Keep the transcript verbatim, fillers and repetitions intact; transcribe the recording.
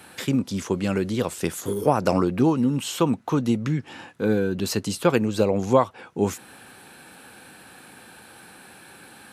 Crime qui, il faut bien le dire, fait froid dans le dos. Nous ne sommes qu'au début euh, de cette histoire et nous allons voir au